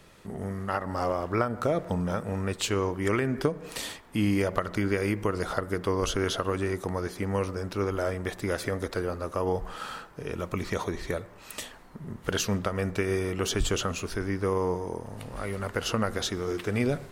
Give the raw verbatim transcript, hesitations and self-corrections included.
un arma blanca, una, un hecho violento, y a partir de ahí pues dejar que todo se desarrolle, como decimos, dentro de la investigación que está llevando a cabo eh, la Policía Judicial. Presuntamente los hechos han sucedido, hay una persona que ha sido detenida